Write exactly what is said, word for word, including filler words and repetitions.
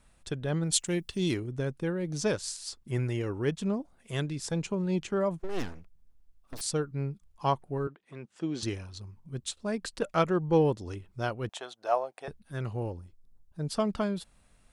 to demonstrate to you that there exists, in the original and essential nature of man, a certain awkward enthusiasm which likes to utter boldly that which is delicate and holy, and sometimes